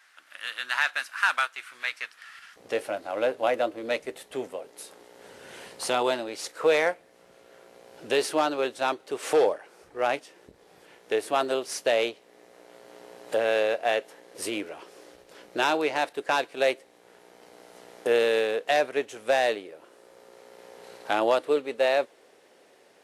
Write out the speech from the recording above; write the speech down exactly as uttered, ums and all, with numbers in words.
And it happens, how about if we make it different now? Let, why don't we make it two volts? So when we square, this one will jump to four, right? This one will stay uh, at zero. Now we have to calculate uh, average value. And what will be the